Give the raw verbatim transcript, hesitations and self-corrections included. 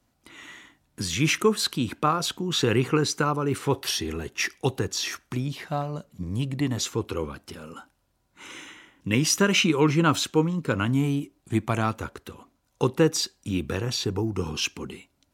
Z žižkovských pásků se rychle stávali fotři, leč otec Šplíchal nikdy nesfotrovatel. Nejstarší Olžina vzpomínka na něj vypadá takto. Otec ji bere sebou do hospody.